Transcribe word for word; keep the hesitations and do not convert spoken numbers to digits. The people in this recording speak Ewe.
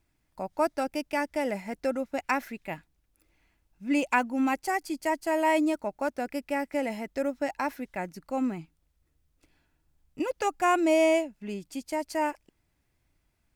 Kɔkɔtɔ kekeake le ʋetoɖoƒe Afrika. Ʋli agumatsatsi-tsatsalae nye kɔkɔtɔ kekeake le ʋetoɖoƒe Afrika dukɔ me. Nuto ka mee ʋlitsitsatsa